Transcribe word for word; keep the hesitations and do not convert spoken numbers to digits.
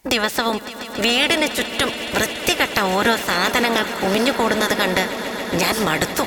ദിവസവും വീടിന് ചുറ്റും വൃത്തികെട്ട ഓരോ സാധനങ്ങൾ കുമിഞ്ഞുകൂടുന്നത് കണ്ട് ഞാൻ മടുത്തു.